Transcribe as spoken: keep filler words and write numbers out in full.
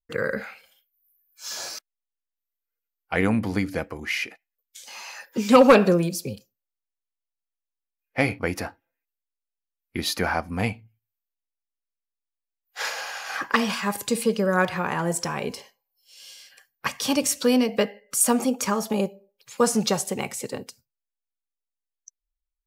I don't believe that bullshit. No one believes me. Hey, waiter. You still have May. I have to figure out how Alice died. I can't explain it, but something tells me it wasn't just an accident.